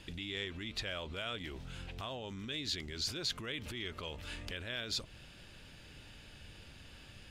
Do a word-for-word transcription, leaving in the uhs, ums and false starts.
D A retail value. How amazing is this great vehicle? It has